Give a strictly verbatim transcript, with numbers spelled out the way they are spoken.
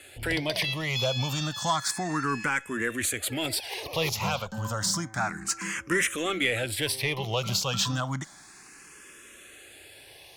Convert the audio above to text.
pretty much agree that moving the clocks forward or backward every six months plays havoc with our sleep patterns. British Columbia has just tabled legislation that would